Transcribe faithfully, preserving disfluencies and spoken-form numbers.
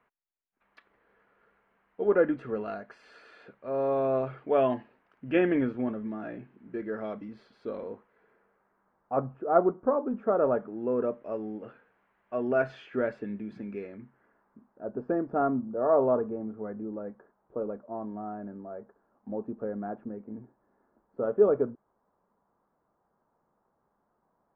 What would I do to relax? Uh, well, gaming is one of my bigger hobbies, so I'd, I would probably try to like load up a, a less stress-inducing game. At the same time, there are a lot of games where I do like play like online and like multiplayer matchmaking. So I feel like a